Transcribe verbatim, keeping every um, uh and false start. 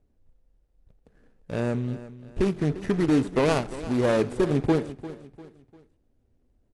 Um, key contributors for us, we had seven points